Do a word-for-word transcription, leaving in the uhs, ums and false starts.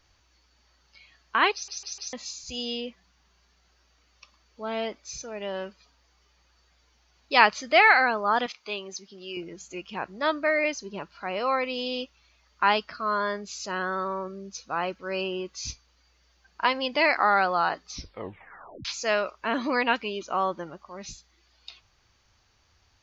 I just want to see what sort of... Yeah, so there are a lot of things we can use. We can have numbers, we can have priority, icons, sound, vibrate. I mean, there are a lot. Oh. So uh, we're not going to use all of them, of course.